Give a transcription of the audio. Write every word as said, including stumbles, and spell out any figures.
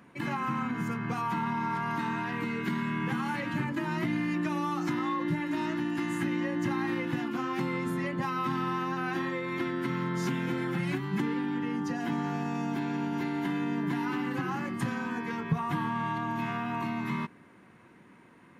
ตามสบายได้แค่ไหนก็เอาแค่นั้นเสียใจแต่ไม่เสียดายชีวิตนี้ได้เจอได้รักเธอก็พอ